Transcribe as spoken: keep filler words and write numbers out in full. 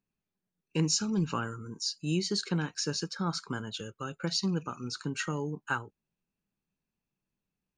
In some environments, users can access a task manager by pressing the buttons control alt